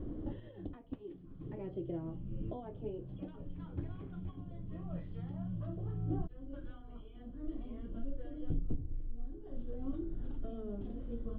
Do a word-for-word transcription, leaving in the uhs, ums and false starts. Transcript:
I can't. I gotta take it off. Oh, I can't. Get off, get off, get off the phone and do it, Dad. No. Put it on the end. One bedroom. Um.